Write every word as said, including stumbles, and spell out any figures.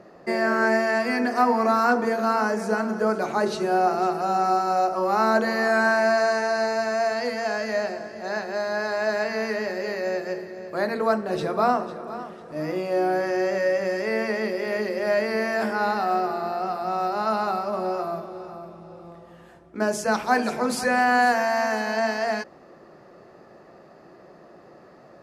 أورى بغازا ذو الحشاء واري وين الونة شباب؟ مسح الحسين